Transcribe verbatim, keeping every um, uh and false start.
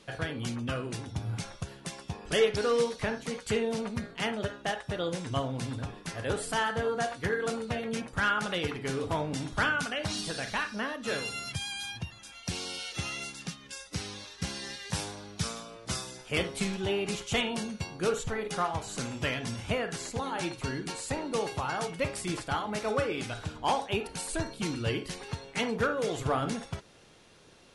that ring you know. Play a good old country tune and let that fiddle moan. Do-si-do that girl and then you promenade to go home. Promenade to the Cotton Eye Joe. Head to ladies' chain, go straight across and then head slide through, single file, Dixie style, make a wave. All eight circulate and girls run